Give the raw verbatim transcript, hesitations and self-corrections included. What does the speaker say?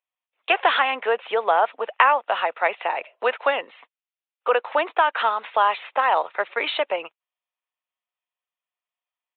Get the high-end goods you'll love without the high price tag with Quince. Go to quince dot com slash style for free shipping